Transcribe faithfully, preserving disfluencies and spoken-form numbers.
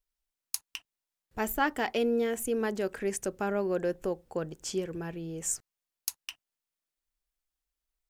Pasaka en nyasi ma Jokristo paro godo tho kod chier mar Yesu.